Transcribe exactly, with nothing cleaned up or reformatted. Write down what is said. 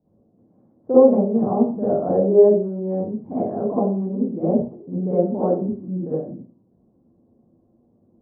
So many of the earlier unions had a communist zest in them for this reason.